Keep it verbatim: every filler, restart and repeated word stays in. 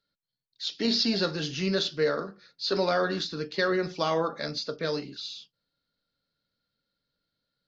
Species of this genus bear similarities to the carrion flower and Stapelius.